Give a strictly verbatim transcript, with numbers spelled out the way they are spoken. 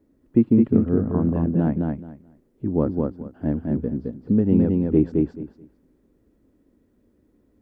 Speaking to her on that night, he was, I am convinced, committing a base